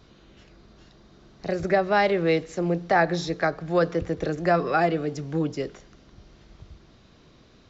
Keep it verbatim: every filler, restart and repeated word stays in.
разговаривается мы так же как вот этот разговаривать будет